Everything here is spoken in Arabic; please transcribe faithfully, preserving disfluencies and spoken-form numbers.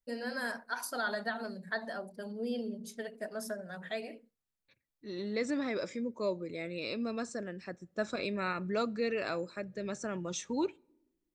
ان انا احصل على دعم من حد او تمويل من شركة مثلا او حاجة؟ لازم هيبقى في مقابل، يعني يا اما مثلا هتتفقي مع بلوجر او حد مثلا مشهور،